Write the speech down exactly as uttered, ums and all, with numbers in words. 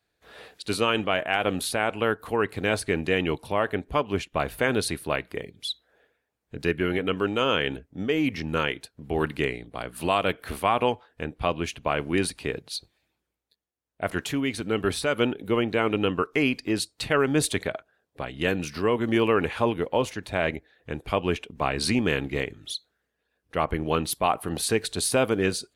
It's designed by Adam Sadler, Corey Konieczka, and Daniel Clark, and published by Fantasy Flight Games. And debuting at number nine, Mage Knight board game by Vlada Kvadl and published by WizKids. After two weeks at number seven, going down to number eight is Terra Mystica by Jens Drogemuller and Helge Ostertag and published by Z-Man Games. Dropping one spot from six to seven is